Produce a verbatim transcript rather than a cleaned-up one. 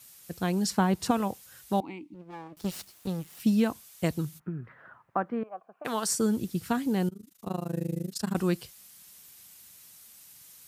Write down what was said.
af drengenes far i tolv år, hvor I var gift i fire af dem. Mm. Og det er altså fem år siden, I gik fra hinanden, og øh, så har du ikke